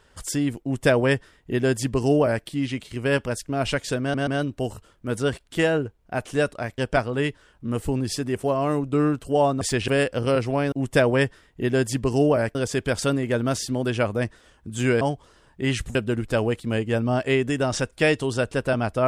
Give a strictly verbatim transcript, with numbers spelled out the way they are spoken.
sportive Outaouais. Élodie Brault, à qui j'écrivais pratiquement à chaque semaine pour me dire quel athlète à qui parler, me fournissait des fois un ou deux, trois noms. Je vais rejoindre Outaouais. Élodie Brault, à ces personnes, et également Simon Desjardins du et je pouvais de l'Outaouais qui m'a également aidé dans cette quête aux athlètes amateurs.